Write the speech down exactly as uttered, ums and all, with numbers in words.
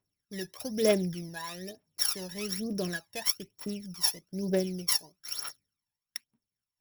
Le problème du mal se résout dans la perspective de cette nouvelle naissance.